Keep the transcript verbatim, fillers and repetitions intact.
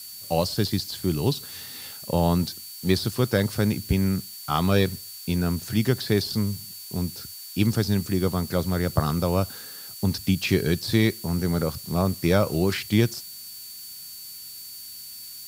außer es ist zu viel los. Und mir ist sofort eingefallen, ich bin einmal in einem Flieger gesessen und ebenfalls in dem Flieger waren Klaus-Maria Brandauer und D J Ötzi und ich habe mir gedacht, wenn der anstürzt,